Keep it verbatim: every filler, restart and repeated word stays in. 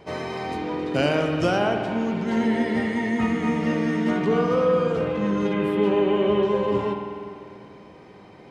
And that would be